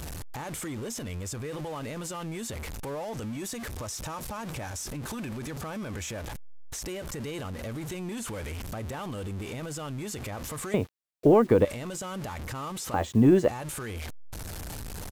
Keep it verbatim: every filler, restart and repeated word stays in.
Ad-free listening is available on Amazon Music for all the music plus top podcasts included with your Prime membership. Stay up to date on everything newsworthy by downloading the Amazon Music app for free or go to amazon dot com slash news ad free.